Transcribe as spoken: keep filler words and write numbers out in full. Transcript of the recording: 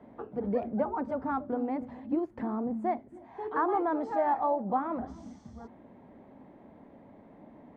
But don't want your compliments, use common sense. I'm a Michelle Obama.